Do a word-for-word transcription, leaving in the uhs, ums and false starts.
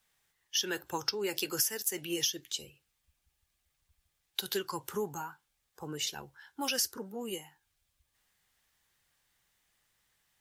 Szymek poczuł, jak jego serce bije szybciej. To tylko próba, pomyślał. Może spróbuję.